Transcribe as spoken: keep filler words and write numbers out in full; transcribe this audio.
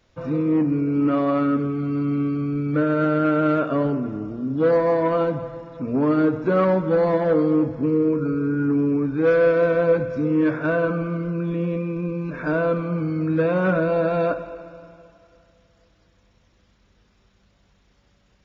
عَمَّا أَرْضَعَتْ وَتَضَعُ كُلُّ ذَاتِ حَمْلٍ حَمْلَهَا